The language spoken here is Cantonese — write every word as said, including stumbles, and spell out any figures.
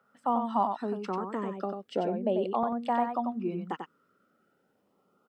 放學去咗大角咀美安街公園打